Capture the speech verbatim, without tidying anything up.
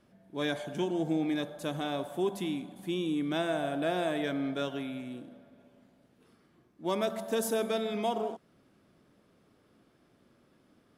ويحجره من التهافت فيما لا ينبغي. وما اكتسب المرء